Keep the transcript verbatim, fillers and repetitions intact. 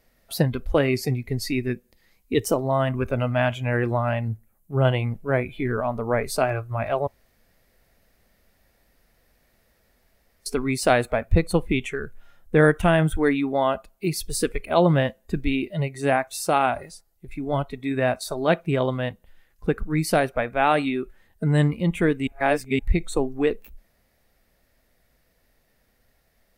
into place, and you can see that it's aligned with an imaginary line running right here on the right side of my element. It's the resize by pixel feature. There are times where you want a specific element to be an exact size. If you want to do that, select the element, click resize by value, and then enter the pixel width.